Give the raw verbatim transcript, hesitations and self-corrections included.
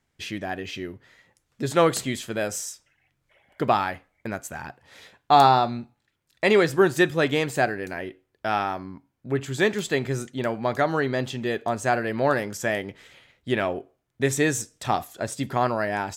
issue, that issue. There's no excuse for this. Goodbye. And that's that. Um, anyways, the Bruins did play a game Saturday night, um, which was interesting because, you know, Montgomery mentioned it on Saturday morning saying, you know, this is tough. As Steve Conroy asked,